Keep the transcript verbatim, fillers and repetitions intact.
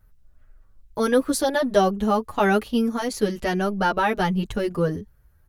অনুশোচনাত দগ্ধ খৰগসিংহই চুলতানক বাবাৰ বান্ধি থৈ গল